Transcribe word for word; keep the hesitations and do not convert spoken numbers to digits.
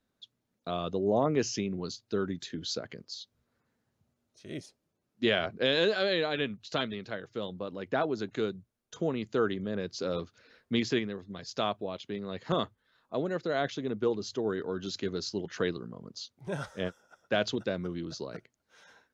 Uh, the longest scene was thirty-two seconds. Jeez. Yeah. And I mean, I didn't time the entire film, but like that was a good twenty, thirty minutes of me sitting there with my stopwatch being like, huh, I wonder if they're actually going to build a story or just give us little trailer moments. And that's what that movie was like.